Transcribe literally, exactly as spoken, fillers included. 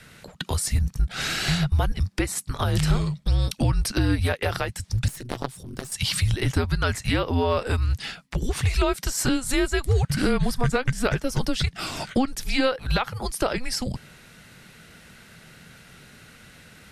gut aussehenden Mann im besten Alter. Und äh, ja, er reitet ein bisschen darauf rum, dass ich viel älter bin als er, aber ähm, beruflich läuft es äh, sehr, sehr gut, äh, muss man sagen, dieser Altersunterschied. Und wir lachen uns da eigentlich so